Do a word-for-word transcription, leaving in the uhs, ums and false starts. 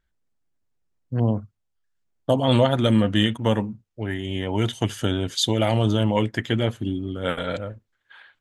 مم. طبعا الواحد لما بيكبر وي- ويدخل في في سوق العمل زي ما قلت كده في